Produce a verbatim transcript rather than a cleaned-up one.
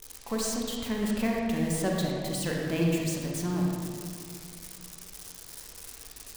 Of course, such a turn of character is subject to certain dangers of its own.